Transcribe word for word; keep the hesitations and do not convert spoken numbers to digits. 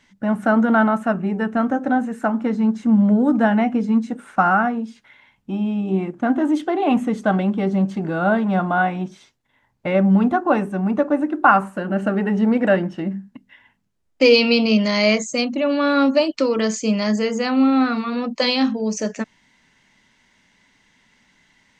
Pensando na nossa vida, tanta transição que a gente muda, né? Que a gente faz, e tantas experiências também que a gente ganha, mas é muita coisa, muita coisa que passa nessa vida de imigrante. Sim, menina, é sempre uma aventura, assim, né? Às vezes é uma, uma montanha russa.